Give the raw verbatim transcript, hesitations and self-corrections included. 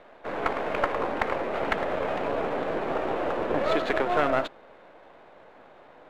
It's just to confirm that.